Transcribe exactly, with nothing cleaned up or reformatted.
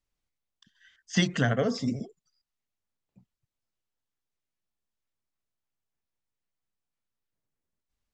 Sí, claro, sí.